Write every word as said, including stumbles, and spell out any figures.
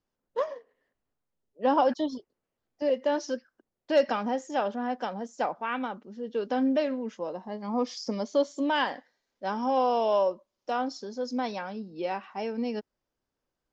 然后就是对当时对港台四小生还有港台四小花嘛，不是就当时内陆说的，还然后什么佘诗曼，然后当时佘诗曼、杨怡，还有那个